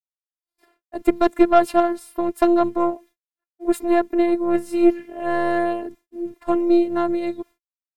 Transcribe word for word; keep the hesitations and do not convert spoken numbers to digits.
तिब्बत के बादशाह सोंगचांगपो उसने अपने एक वजीर थोनमी नामी एक